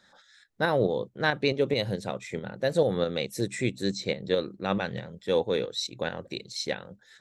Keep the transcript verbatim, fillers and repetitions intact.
那我那边就变得很少去嘛，但是我们每次去之前，就老板娘就会有习惯要点香，